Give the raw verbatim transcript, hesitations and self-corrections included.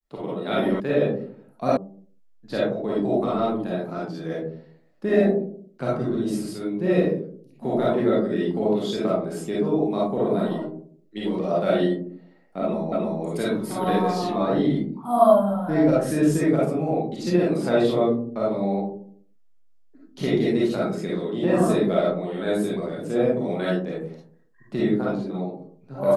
ところにあるようで、あ、じゃあここ行こうかなみたいな感じで、で、学部に進んで、交換留学で行こうとしてたんですけど、まあ、コロナに見事当たり、あの、あの全部潰れてしまい、で、学生生活もいちねんの最初は、あの、経験できたんですけど、にねん生からもうよねん生までは全部オンラインでっていう感じの、なんか